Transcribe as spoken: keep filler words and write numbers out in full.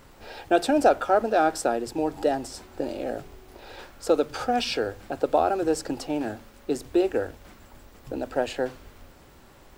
Now it turns out carbon dioxide is more dense than air. So the pressure at the bottom of this container is bigger than the pressure